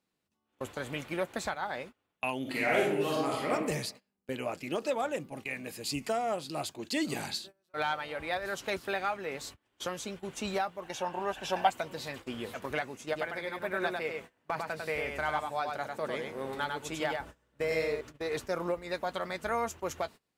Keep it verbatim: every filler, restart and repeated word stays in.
Pues tres mil kilos pesará, ¿eh? Aunque hay unos más grandes, pero a ti no te valen porque necesitas las cuchillas. La mayoría de los que hay plegables son sin cuchilla porque son rulos que son bastante sencillos. Porque la cuchilla parece que no, pero le hace bastante trabajo al tractor, ¿eh? Una cuchilla de, de este rulo mide cuatro metros, pues